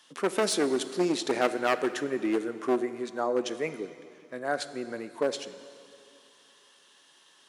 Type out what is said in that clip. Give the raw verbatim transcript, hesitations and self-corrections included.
The professor was pleased to have an opportunity of improving his knowledge of England and asked me many questions.